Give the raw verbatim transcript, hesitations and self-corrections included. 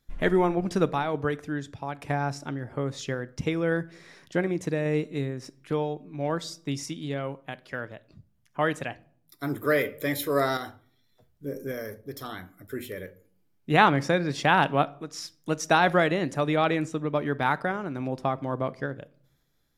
Hey everyone, welcome to the Bio Breakthroughs podcast. I'm your host, Jared Taylor. Joining me today is Joel Morse, the C E O at Curavit. How are you today? I'm great. Thanks for uh, the, the the time. I appreciate it. Yeah, I'm excited to chat. Well, let's let's dive right in. Tell the audience a little bit about your background, and then we'll talk more about Curavit.